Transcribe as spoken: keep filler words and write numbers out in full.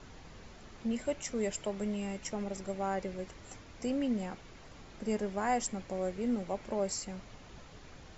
Не хочу я, чтобы ни о чем разговаривать. Ты меня прерываешь на половину в вопросе.